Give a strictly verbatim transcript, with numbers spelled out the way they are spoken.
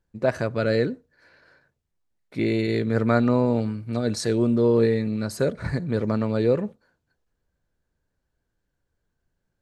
ventaja para él que mi hermano, ¿no? El segundo en nacer, mi hermano mayor,